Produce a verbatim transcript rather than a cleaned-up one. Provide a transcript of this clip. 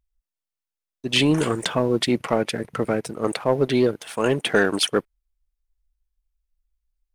The Gene Ontology Project provides an ontology of defined terms